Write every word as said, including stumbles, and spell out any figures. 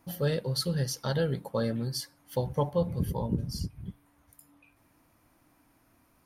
Software also has other requirements for proper performance.